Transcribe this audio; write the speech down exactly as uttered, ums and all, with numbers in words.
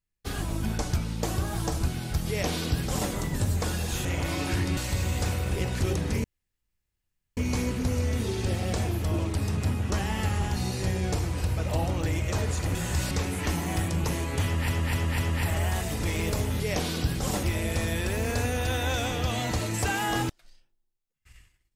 Yeah. It could be blue and brand new, but only if it's handmade. Yeah. Yeah.